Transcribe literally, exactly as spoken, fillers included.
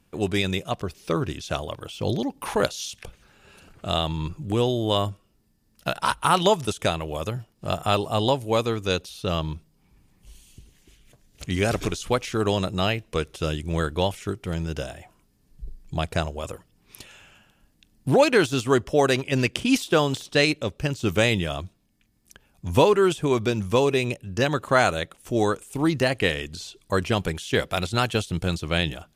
It will be in the upper thirties, however, so a little crisp. Um, we'll. Uh, I, I love this kind of weather. Uh, I, I love weather that's. Um, you got to put a sweatshirt on at night, but uh, you can wear a golf shirt during the day. My kind of weather. Reuters is reporting in the Keystone State of Pennsylvania, voters who have been voting Democratic for three decades are jumping ship. And it's not just in Pennsylvania.